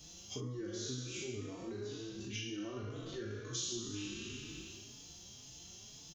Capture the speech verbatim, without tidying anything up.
Première solution de la relativité générale appliquée à la cosmologie.